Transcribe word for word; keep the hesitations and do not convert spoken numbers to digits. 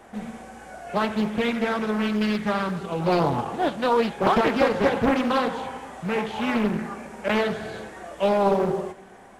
Like he came down to the ring many times alone. There's no he's Which I guess that pretty much makes you S O